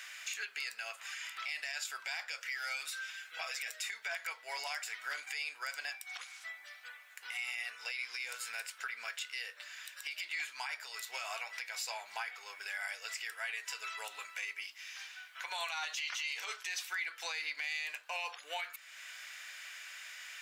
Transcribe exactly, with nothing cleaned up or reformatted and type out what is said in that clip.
should be enough. And as for backup heroes, wow, he's got two backup Warlocks, a Grim Fiend, Revenant, and Lady Leos, and that's pretty much it. He could use Michael as well. I don't think I saw a Michael over there. All right, let's get right into the rolling, baby. Come on, I G G. Hook this free-to-play, man, up one.